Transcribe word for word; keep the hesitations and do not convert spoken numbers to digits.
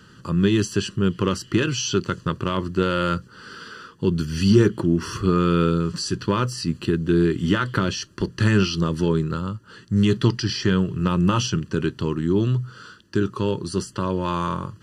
A my jesteśmy po raz pierwszy tak naprawdę od wieków w sytuacji, kiedy jakaś potężna wojna nie toczy się na naszym terytorium, tylko została